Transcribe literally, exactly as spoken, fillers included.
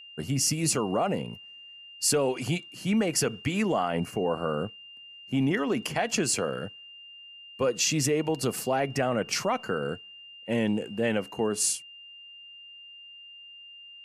but he sees her running. So he, he makes a beeline for her. He nearly catches her, but she's able to flag down a trucker. And then, of course,